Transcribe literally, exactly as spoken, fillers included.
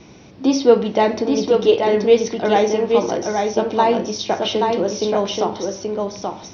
This will be done to this mitigate the risk arising from a supply disruption to a single source.